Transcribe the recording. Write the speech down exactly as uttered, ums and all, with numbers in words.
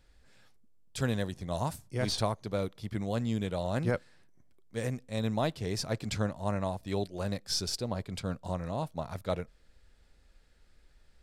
turning everything off. Yes. We've talked about keeping one unit on. Yep. And and in my case, I can turn on and off the old Lennox system. I can turn on and off my. I've got an